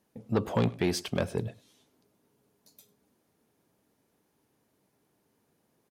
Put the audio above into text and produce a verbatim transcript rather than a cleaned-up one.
The point-based method.